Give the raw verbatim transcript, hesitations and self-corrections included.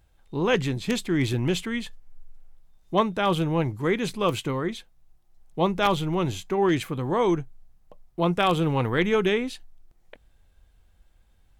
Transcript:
Legends, Histories, and Mysteries, one thousand one Greatest Love Stories, one thousand one Stories for the Road, one thousand one Radio Days,